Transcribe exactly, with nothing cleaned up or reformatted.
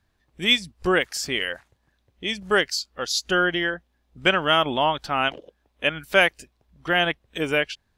These bricks here, these bricks are sturdier, been around a long time, and in fact, granite is actually